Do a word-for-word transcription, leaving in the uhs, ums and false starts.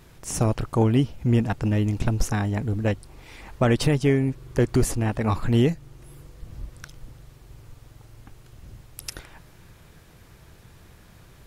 so từ câu lý miền ạt này những lâm xa dạng đối địch và để cho dương tới tu sna tại ngọc khía